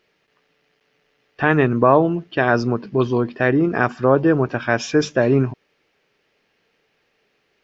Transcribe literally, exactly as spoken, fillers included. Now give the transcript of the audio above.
تننباوم که از بزرگترین افراد متخصص در این حوزه